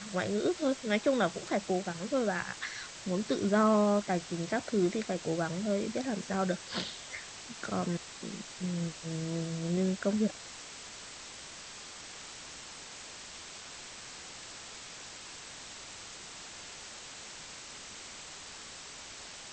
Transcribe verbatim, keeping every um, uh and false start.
ngoại ngữ thôi. Nói chung là cũng phải cố gắng thôi bà. Muốn tự do tài chính các thứ thì phải cố gắng thôi, biết làm sao được. Còn như công việc